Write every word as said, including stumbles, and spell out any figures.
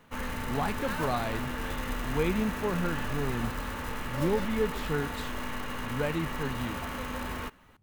Like a bride waiting for her groom, will be a church ready for you.